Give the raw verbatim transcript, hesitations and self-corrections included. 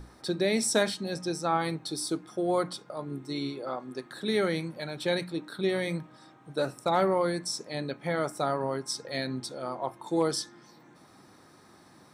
Today's session is designed to support um, the, um, the clearing, energetically clearing the thyroids and the parathyroids, and uh, of course